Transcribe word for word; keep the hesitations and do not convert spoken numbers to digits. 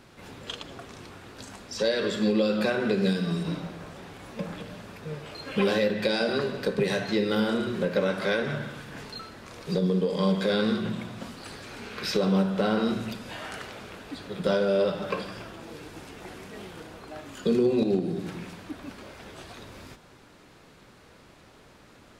Saya harus mulakan dengan melahirkan keprihatinan rekan-rekan dan mendoakan keselamatan serta menunggu